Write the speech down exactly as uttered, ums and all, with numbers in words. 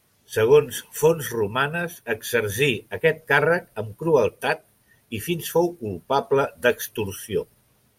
Segons fonts romanes exercí aquest càrrec amb crueltat i fins fou culpable d'extorsió.